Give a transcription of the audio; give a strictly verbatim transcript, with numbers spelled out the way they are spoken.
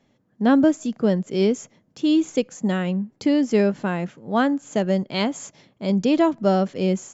number sequence is T six nine two zero five one seven S and date of birth is